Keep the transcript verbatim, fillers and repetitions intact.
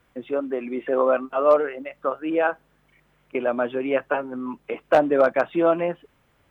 atención del vicegobernador en estos días, que la mayoría están, están de vacaciones